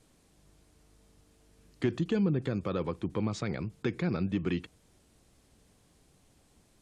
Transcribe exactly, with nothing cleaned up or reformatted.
Ketika menekan pada waktu pemasangan, tekanan diberikan